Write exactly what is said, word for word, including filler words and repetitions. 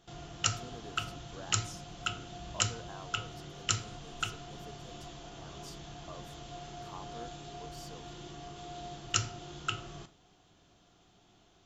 Alternatives to brass include other alloys containing significant amounts of copper or silver.